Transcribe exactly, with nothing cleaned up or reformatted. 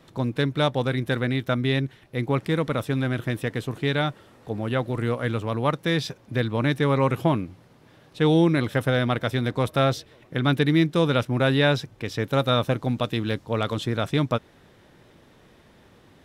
contempla poder intervenir también en cualquier operación de emergencia que surgiera, como ya ocurrió en los baluartes del Bonete o el Orejón. Según el jefe de demarcación de costas, el mantenimiento de las murallas, que se trata de hacer compatible con la consideración